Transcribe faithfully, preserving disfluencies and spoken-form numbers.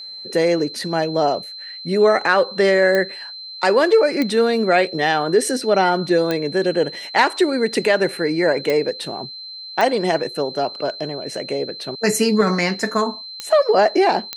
daily to my love. You are out there. I wonder what you're doing right now. And this is what I'm doing. And da, da, da. After we were together for a year, I gave it to him. I didn't have it filled up, but anyways, I gave it to him. Was he romantical? Somewhat, yeah.